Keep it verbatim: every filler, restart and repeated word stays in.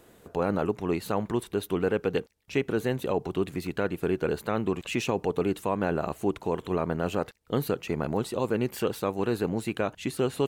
Poiana Lupului s-a umplut destul de repede. Cei prezenți au putut vizita diferitele standuri și și-au potolit foamea la food court-ul amenajat. Însă cei mai mulți au venit să savureze muzica și să